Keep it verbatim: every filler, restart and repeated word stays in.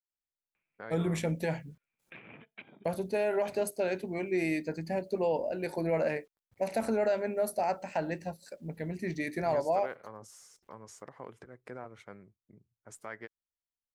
قال لي مش ايوه. همتحن. رحت قلت له- رحت يا اسطى لقيته بيقول لي انت هتمتحن، قلت له اه. قال لي خد الورقه اهي. رحت اخد الورقه منه يا اسطى، قعدت حليتها في خ... ما كملتش دقيقتين يا على اسطى بعض. لا، انا الص- انا الصراحه قلت لك كده علشان استعجل.